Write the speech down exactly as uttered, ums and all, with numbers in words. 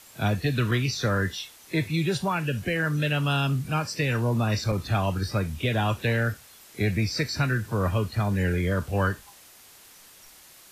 uh, did the research. If you just wanted to bare minimum, not stay in a real nice hotel, but just like get out there, it'd be six hundred dollars for a hotel near the airport.